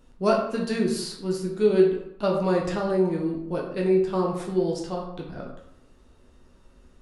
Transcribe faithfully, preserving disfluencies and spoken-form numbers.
What the deuce was the good of my telling you what any tomfools talked about?